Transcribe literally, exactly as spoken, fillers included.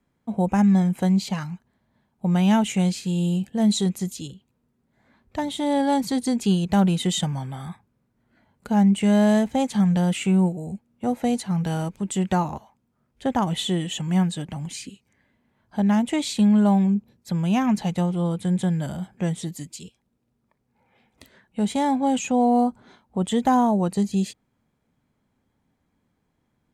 伙伴们分享，我们要学习认识自己。但是认识自己到底是什么呢？感觉非常的虚无，又非常的不知道这到底是什么样子的东西，很难去形容怎么样才叫做真正的认识自己。有些人会说，我知道我自己